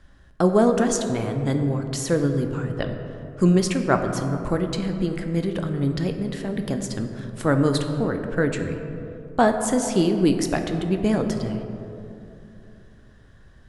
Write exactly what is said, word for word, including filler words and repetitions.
A well-dressed man then walked surlily by them, whom Mister Robinson reported to have been committed on an indictment found against him for a most horrid perjury. But, says he, we expect him to be bailed today.